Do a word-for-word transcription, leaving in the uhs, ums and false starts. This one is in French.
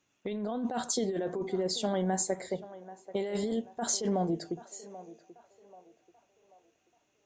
Une grande partie de la population est massacrée, et la ville partiellement détruite.